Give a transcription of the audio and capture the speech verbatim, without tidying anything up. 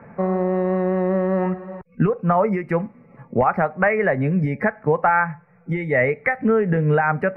Lut nói với chúng: quả thật đây là những vị khách của ta, vì vậy các ngươi đừng làm cho